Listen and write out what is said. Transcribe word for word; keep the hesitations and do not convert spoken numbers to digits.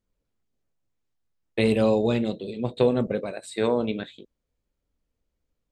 Pero bueno, tuvimos toda una preparación, imagínate.